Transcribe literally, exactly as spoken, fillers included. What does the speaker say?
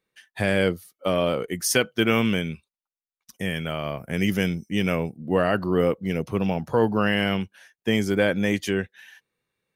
have uh, accepted them and and uh, and even, you know, where I grew up, you know, put them on program, things of that nature.